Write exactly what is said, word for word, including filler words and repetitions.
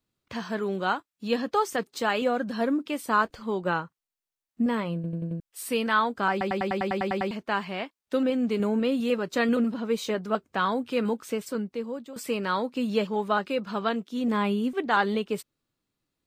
ठहरूंगा, यह तो सच्चाई और धर्म के साथ होगा। नाइन सेनाओं का कहता है, तुम इन दिनों में ये वचन उन भविष्यद्वक्ताओं के मुख से सुनते हो जो सेनाओं के यहोवा के भवन की नाईव डालने के